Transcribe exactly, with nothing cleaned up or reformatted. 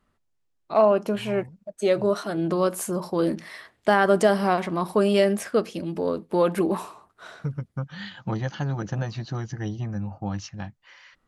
哦，就是哦，结过很多次婚，大家都叫他什么婚宴测评博博主。我觉得他如果真的去做这个，一定能火起来。